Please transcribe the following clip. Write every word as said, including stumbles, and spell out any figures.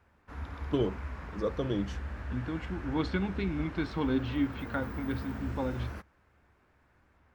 Tô, exatamente. Então, tipo, você não tem muito esse rolê de ficar conversando com um colega de